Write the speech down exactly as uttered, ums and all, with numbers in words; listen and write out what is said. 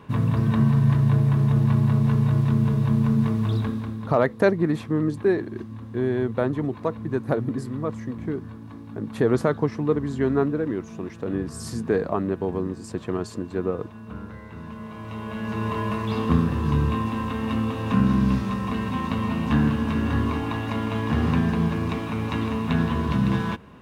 Karakter gelişimimizde e, bence mutlak bir determinizm var. Çünkü hani çevresel koşulları biz yönlendiremiyoruz sonuçta. Hani siz de anne babanızı seçemezsiniz ya da